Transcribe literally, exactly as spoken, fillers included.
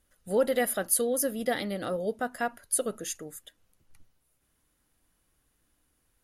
wurde der Franzose wieder in den Europacup zurückgestuft.